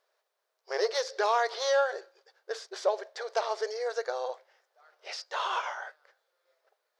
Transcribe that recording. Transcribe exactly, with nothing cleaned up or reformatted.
When it gets dark here, this is over two thousand years ago, it's dark.